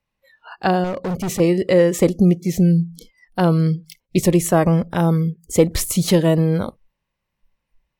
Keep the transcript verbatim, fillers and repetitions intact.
äh, und die sel- äh, selten mit diesen, ähm, wie soll ich sagen, ähm, selbstsicheren